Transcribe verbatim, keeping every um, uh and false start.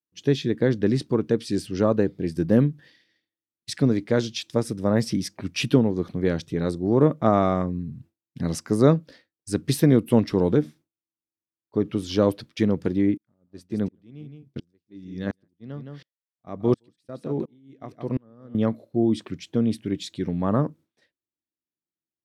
Щеше да кажеш дали според теб си заслужава да я преиздадем. Искам да ви кажа, че това са дванайсет изключително вдъхновяващи разговора, а разказа, записани от Цончо Родев, който за жалост е починал преди десет години, през две хиляди и единайсета година, а български писател и автор на няколко изключителни исторически романа.